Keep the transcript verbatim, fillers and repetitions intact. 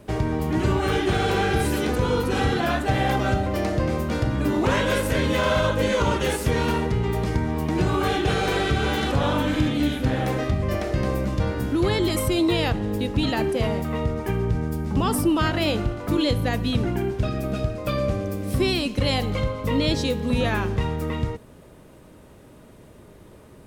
Depuis la terre, monstres marins, tous les abîmes, fées et grêles, neige et brouillard.